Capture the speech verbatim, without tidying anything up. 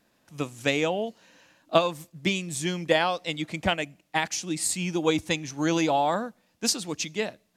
the veil of being zoomed out and you can kind of actually see the way things really are, this is what you get.